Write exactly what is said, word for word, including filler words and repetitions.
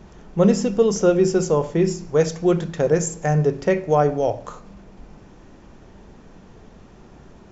Municipal Services Office, Westwood Terrace and Teck Whye Walk.